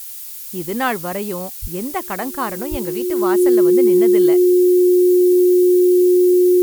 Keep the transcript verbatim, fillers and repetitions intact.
இது நாள் வரையும் எந்த கடன்காரனும் எங்க வீட்டு வாசல்ல வந்து நின்னதில்ல.